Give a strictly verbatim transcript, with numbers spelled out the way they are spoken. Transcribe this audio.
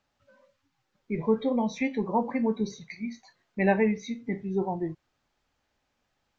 Il retourne ensuite au Grand Prix motocycliste mais la réussite n'est plus au rendez-vous.